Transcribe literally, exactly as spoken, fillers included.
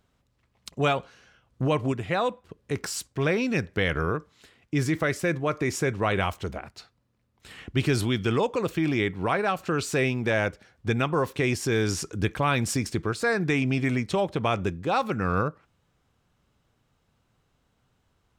Well, what would help explain it better is if I said what they said right after that. Because with the local affiliate, right after saying that the number of cases declined sixty percent, they immediately talked about the governor